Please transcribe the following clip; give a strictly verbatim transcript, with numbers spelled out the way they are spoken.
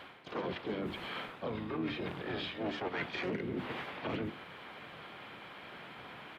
Illusion is usually true, but